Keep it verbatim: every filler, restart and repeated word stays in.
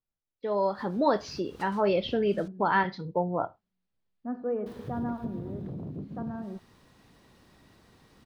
就很默契，然后也顺利的破案成功了。那所以相当于相当于